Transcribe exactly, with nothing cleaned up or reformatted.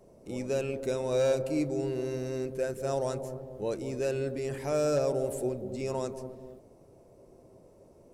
إذا الكواكب انتثرت وإذا البحار فجرت